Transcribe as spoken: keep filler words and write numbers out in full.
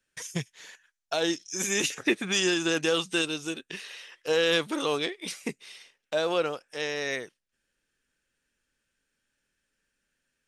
Ay, sí, sí, ya ustedes. Eh, perdón, ¿eh? Eh, bueno, eh,